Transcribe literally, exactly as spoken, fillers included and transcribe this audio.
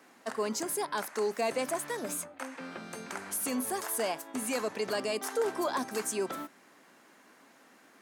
Закончился, а втулка опять осталась. Сенсация! Зева предлагает втулку Aquatube.